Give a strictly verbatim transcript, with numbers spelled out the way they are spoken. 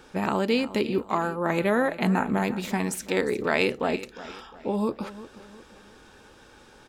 validate that you are a writer, and that might be kind of scary, right? Like, well,